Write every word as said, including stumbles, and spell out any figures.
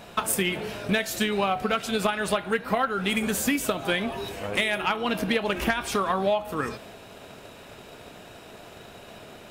seat next to uh, production designers like Rick Carter needing to see something, right. And I wanted to be able to capture our walkthrough.